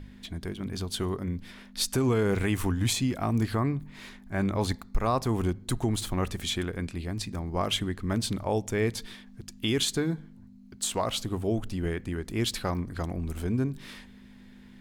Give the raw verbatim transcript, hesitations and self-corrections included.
Is dat zo een stille revolutie aan de gang. En als ik praat over de toekomst van artificiële intelligentie, dan waarschuw ik mensen altijd het eerste, het zwaarste gevolg die wij, die we het eerst gaan, gaan ondervinden,